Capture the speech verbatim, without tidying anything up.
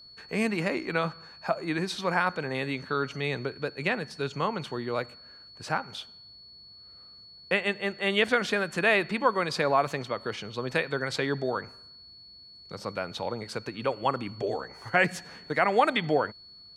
Andy, hey, you know, how, you know, this is what happened, and Andy encouraged me. And but but again, it's those moments where you're like, this happens. And, and, and you have to understand that today, people are going to say a lot of things about Christians. Let me tell you, they're going to say you're boring. That's not that insulting, except that you don't want to be boring, right? Like, I don't want to be boring.